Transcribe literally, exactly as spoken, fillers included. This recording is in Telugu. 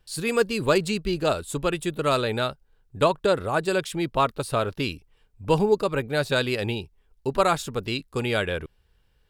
శ్రీమతి వై.జి.పి.గా సుపరిచితురాలైన డాక్టర్ రాజలక్ష్మీ పార్థసారథి బహుముఖ ప్రజ్ఞాశాలి అని ఉపరాష్ట్రపతి కొనియాడారు.